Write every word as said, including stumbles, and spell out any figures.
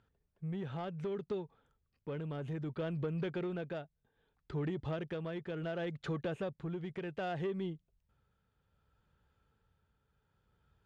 मी हात जोडतो, पण माझे दुकान बंद करू नका. थोडीफार कमाई करणारा एक छोटासा फुल विक्रेता आहे मी.